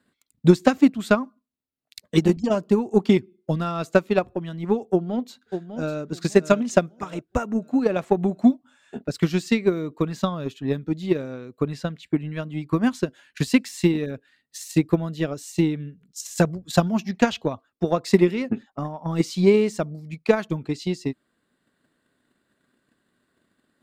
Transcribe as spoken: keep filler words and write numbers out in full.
de staffer tout ça et de dire à Théo, ok, on a staffé la première niveau, on monte, on monte euh, parce que sept cent mille, ça me paraît pas beaucoup et à la fois beaucoup. Parce que je sais que, connaissant, je te l'ai un peu dit, euh, connaissant un petit peu l'univers du e-commerce, je sais que c'est, c'est comment dire, c'est, ça, ça mange du cash, quoi. Pour accélérer, en, en S I A, ça bouffe du cash, donc S I A, c'est